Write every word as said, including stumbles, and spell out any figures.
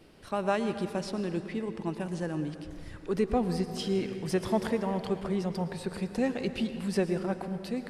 Travaille et qui façonne le cuivre pour en faire des alambics. Au départ, vous étiez, vous êtes rentré dans l'entreprise en tant que secrétaire et puis vous avez raconté